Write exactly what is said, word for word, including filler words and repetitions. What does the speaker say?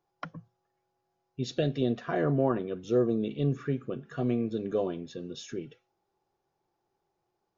He spent the entire morning observing the infrequent comings and goings in the street.